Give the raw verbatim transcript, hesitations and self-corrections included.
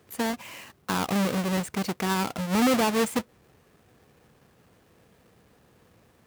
a on mi indonésky říká, mami, dávej si